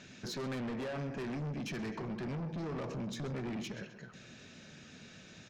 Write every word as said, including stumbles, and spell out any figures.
mediante l'indice dei contenuti o la funzione di ricerca.